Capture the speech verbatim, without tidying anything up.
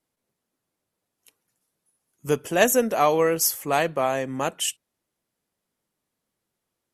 The pleasant hours fly by much